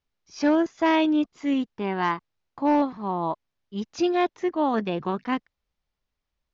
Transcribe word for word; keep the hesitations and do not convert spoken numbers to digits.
詳細については、広報いちがつ号でご確認